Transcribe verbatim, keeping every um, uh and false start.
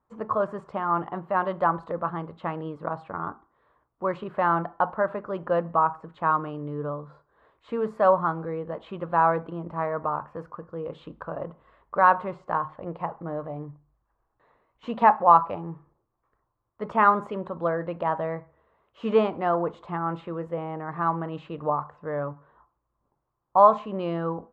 to the closest town and found a dumpster behind a Chinese restaurant, where she found a perfectly good box of chow mein noodles. She was so hungry that she devoured the entire box as quickly as she could, grabbed her stuff, and kept moving. She kept walking. The towns seemed to blur together. She didn't know which town she was in or how many she'd walked through. All she knew